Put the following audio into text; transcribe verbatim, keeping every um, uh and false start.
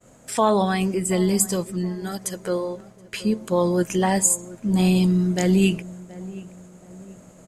Following is a list of notable people with last name Balig.